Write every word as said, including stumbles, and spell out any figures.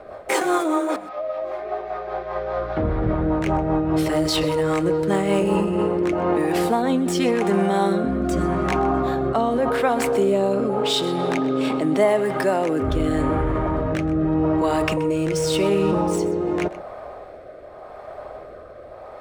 First train on the plane, we were flying to the mountain, all across the ocean, and there we go again, walking in the streets.